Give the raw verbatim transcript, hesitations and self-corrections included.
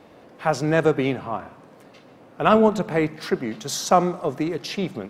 has never been higher. And I want to pay tribute to some of the achievements